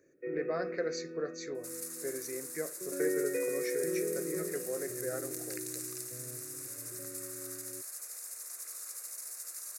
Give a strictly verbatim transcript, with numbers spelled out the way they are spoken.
Le banche e le assicurazioni, per esempio, potrebbero riconoscere il cittadino che vuole creare un conto.